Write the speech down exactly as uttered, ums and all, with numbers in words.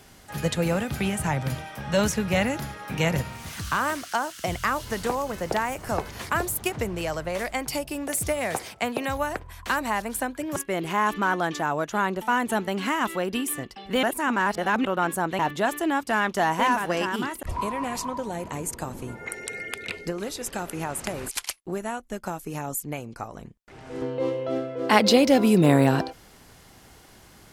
The Toyota Prius Hybrid. Those who get it, get it. I'm up and out the door with a Diet Coke. I'm skipping the elevator and taking the stairs. And you know what? I'm having something. Spend half my lunch hour trying to find something halfway decent. Then that's how much that I'm middled on something. Have just enough time to halfway eat. International Delight Iced Coffee. Delicious coffee house taste without the coffee house name calling. At J W Marriott,